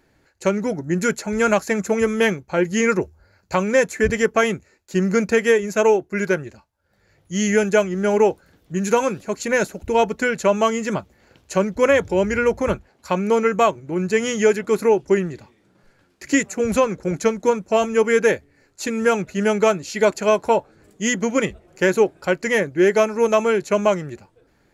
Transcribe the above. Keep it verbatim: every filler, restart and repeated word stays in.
전국민주청년학생총연맹 발기인으로 당내 최대 계파인 김근택의 인사로 분류됩니다. 이 위원장 임명으로 민주당은 혁신의 속도가 붙을 전망이지만 전권의 범위를 놓고는 갑론을박 논쟁이 이어질 것으로 보입니다. 특히 총선 공천권 포함 여부에 대해 친명 비명 간 시각차가 커 이 부분이 계속 갈등의 뇌관으로 남을 전망입니다.